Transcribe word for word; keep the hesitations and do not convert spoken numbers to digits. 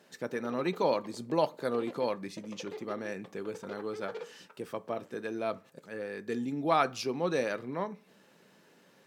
scatenano ricordi, sbloccano ricordi, si dice ultimamente, questa è una cosa che fa parte della, eh, del linguaggio moderno.